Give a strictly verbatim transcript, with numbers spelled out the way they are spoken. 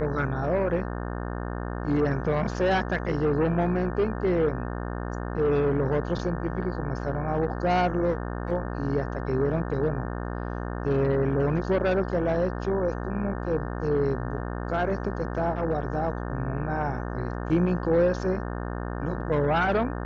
los ganadores, y entonces hasta que llegó un momento en que eh, los otros científicos comenzaron a buscarlo, y hasta que vieron que bueno, eh, lo único raro que él ha hecho es como que eh, buscar esto que está guardado como una, el químico ese, lo probaron